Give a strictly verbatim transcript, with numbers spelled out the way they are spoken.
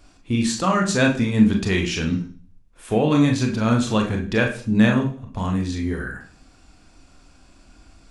He starts at the invitation, falling as it does like a death knell upon his ear.